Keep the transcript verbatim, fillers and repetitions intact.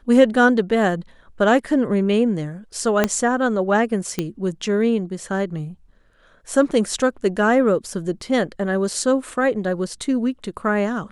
We had gone to bed, but I couldn't remain there, so I sat on the wagon seat with Jereen beside me. Something struck the guy ropes of the tent, and I was so frightened I was too weak to cry out.